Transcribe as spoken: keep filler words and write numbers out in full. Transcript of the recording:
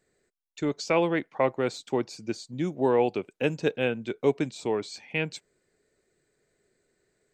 To accelerate progress towards this new world of end-to-end open source hands